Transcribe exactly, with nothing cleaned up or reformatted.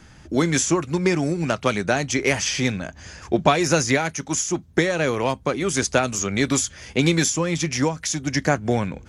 O emissor número um na atualidade é a China. O país asiático supera a Europa e os Estados Unidos em emissões de dióxido de carbono.